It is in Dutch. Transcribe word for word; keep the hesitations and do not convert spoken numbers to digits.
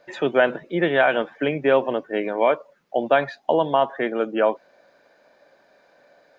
verdwijnt er ieder jaar een flink deel van het regenwoud, ondanks alle maatregelen die al